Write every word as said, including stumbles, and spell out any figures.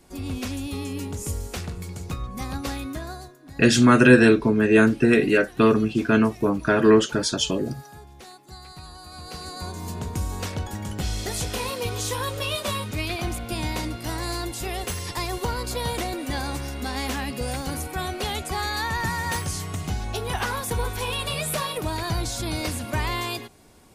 Es madre del comediante y actor mexicano Juan Carlos Casasola.